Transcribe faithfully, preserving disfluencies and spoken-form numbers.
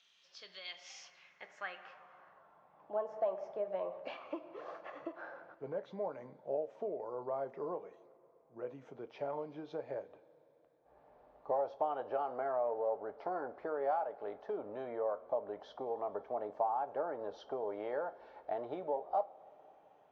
To this, it's like one's Thanksgiving. The next morning, all four arrived early, ready for the challenges ahead. Correspondent John Merrow will return periodically to New York Public School number twenty-five during this school year, and he will up